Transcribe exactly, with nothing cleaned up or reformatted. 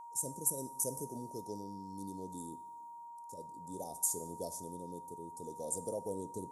sempre, sempre comunque con un minimo di, cioè, di razio, non mi piace nemmeno mettere tutte le cose, però puoi mettere